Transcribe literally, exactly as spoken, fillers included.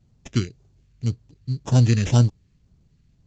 って、さんじゅうねん、さん